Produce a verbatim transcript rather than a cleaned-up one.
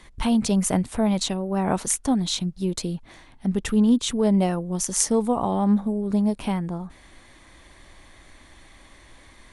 Paintings and furniture were of astonishing beauty, and between each window was a silver arm holding a candle.